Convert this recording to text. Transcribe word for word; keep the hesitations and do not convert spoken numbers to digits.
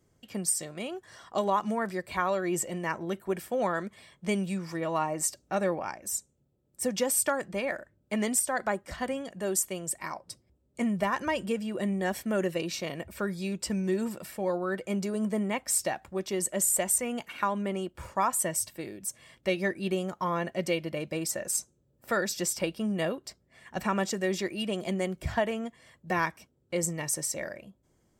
consuming a lot more of your calories in that liquid form than you realized otherwise. So just start there and then start by cutting those things out. And that might give you enough motivation for you to move forward and doing the next step, which is assessing how many processed foods that you're eating on a day-to-day basis. First, just taking note of how much of those you're eating and then cutting back as necessary.